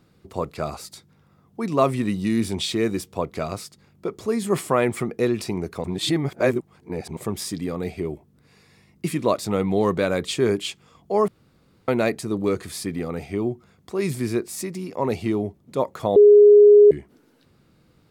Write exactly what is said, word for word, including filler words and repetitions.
podcast. We'd love you to use and share this podcast, but please refrain from editing the content from City on a Hill. If you'd like to know more about our church or donate to the work of City on a Hill, please visit city on a hill dot com.